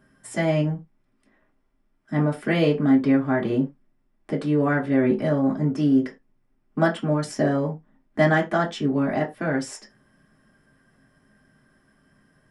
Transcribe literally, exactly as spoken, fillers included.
saying, "I'm afraid, my dear Hardy, that you are very ill indeed, much more so than I thought you were at first."